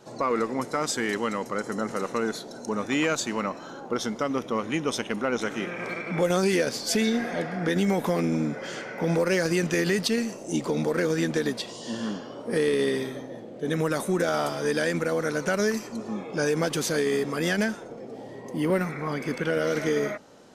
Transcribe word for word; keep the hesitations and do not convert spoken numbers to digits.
Pablo, ¿cómo estás? Eh, bueno, para F M Alfa de las Flores, buenos días y bueno, presentando estos lindos ejemplares aquí. Buenos días, sí, venimos con, con borregas diente de leche y con borregos diente de leche. Uh-huh. eh, tenemos la jura de la hembra ahora a la tarde, uh-huh. la de machos eh, mañana y bueno, no, hay que esperar a ver qué...